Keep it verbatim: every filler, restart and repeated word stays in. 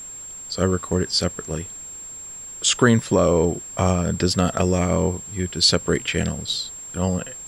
So I record it separately. ScreenFlow uh, does not allow you to separate channels. It only